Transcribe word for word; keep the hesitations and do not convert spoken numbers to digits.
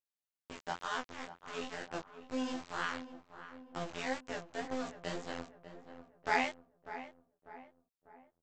The operator of Cleveland, American business, Brett